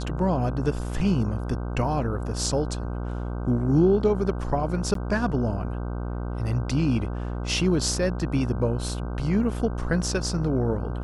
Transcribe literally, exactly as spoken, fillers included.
announced abroad the fame of the daughter of the Sultan, who ruled over the province of Babylon, and indeed she was said to be the most beautiful princess in the world.